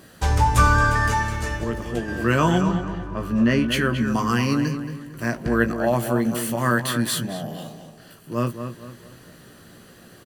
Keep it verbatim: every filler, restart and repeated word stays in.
Were the whole realm of nature mine, that were an offering far too small. Love